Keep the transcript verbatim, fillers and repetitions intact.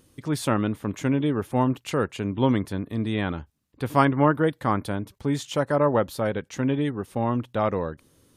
Weekly sermon from Trinity Reformed Church in Bloomington, Indiana. To find more great content, please check out our website at trinity reformed dot org.